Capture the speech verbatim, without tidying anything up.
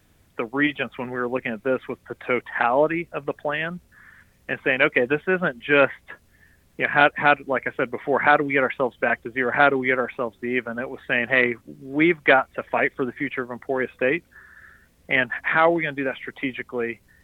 the regents, when we were looking at this, was the totality of the plan and saying, okay, this isn't just, you know, how, how, like I said before, how do we get ourselves back to zero? How do we get ourselves to even? It was saying, hey, we've got to fight for the future of Emporia State. And how are we going to do that strategically?